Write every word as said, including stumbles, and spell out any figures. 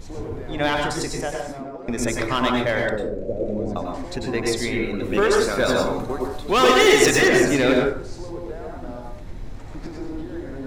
you know, after successfully this iconic character um, to the big screen in the first film. Well, it is, it is, you know.